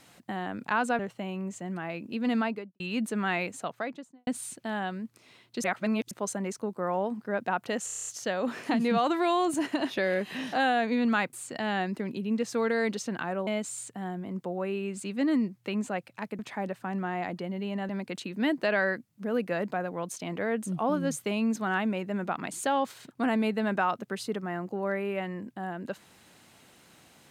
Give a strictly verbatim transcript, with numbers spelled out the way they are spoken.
um, as other things in my, even in my good deeds and my self-righteousness. Um, just being a full Sunday school girl, grew up Baptist, so I knew all the rules. Sure. um, even my, um, through an eating disorder, just an idleness um, in boys, even in things like I could try to find my identity in academic achievement that are really good by the world standards. Mm-hmm. All of those things, when I made them about myself, when I made them about the pursuit of my own glory and um, the